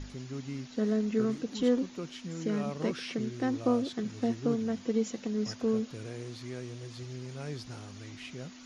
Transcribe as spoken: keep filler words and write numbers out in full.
Jalan Jurong Kecil, Sian Tech Temple and Fairfield Methodist Secondary School.